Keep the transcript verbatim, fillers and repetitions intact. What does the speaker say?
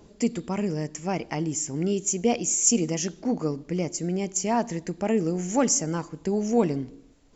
Ты тупорылая тварь, Алиса, умнее тебя из Сири даже Google, блять, у меня театры тупорылые, уволься нахуй, ты уволен.